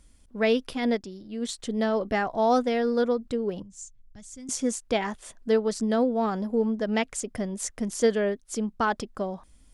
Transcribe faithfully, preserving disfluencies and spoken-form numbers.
Ray Kennedy used to know about all their little doings, but since his death, there was no one whom the Mexicans considered simpático.